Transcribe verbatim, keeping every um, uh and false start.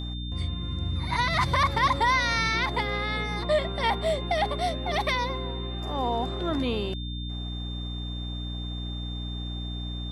Oh, honey.